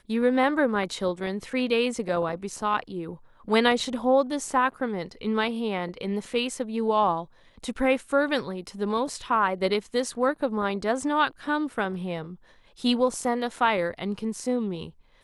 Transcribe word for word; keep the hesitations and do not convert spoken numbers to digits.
You remember, my children, three days ago I besought you, when I should hold this sacrament in my hand in the face of you all, to pray fervently to the Most High that if this work of mine does not come from him, he will send a fire and consume me.